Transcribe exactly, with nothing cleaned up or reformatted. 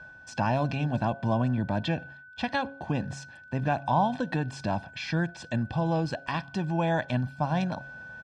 Style game without blowing your budget? Check out Quince. They've got all the good stuff, shirts and polos, activewear, and fine